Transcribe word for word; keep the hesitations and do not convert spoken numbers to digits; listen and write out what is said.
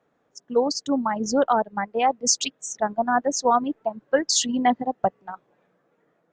It's close to Mysore or Mandya districts Ranganatha Swamy Temple, Srinagarapatna.